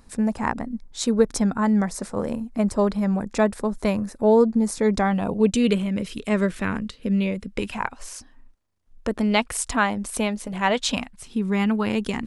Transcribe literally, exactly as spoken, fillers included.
from the cabin. She whipped him unmercifully and told him what dreadful things old Mister Darno would do to him if he ever found him near the big house. But the next time Samson had a chance, he ran away again.